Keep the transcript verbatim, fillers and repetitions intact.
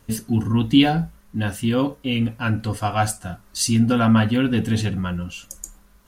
Urrutia nació en Antofagasta, siendo la mayor de tres hermanos.